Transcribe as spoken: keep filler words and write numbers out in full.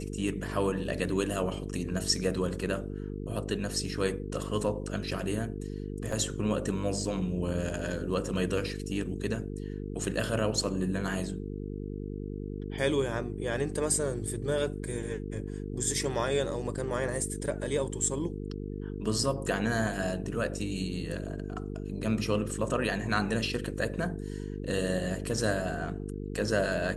كتير بحاول اجدولها واحط لنفسي جدول كده، واحط لنفسي شوية خطط امشي عليها بحيث يكون وقتي منظم والوقت ما يضيعش كتير وكده، وفي الاخر اوصل للي انا عايزه. حلو يا عم. يعني انت مثلا في دماغك بوزيشن معين او مكان معين عايز تترقى ليه او توصل له؟ بالظبط. يعني انا دلوقتي آه، جنب شغل بفلاتر، يعني احنا عندنا الشركة بتاعتنا آه، كذا كذا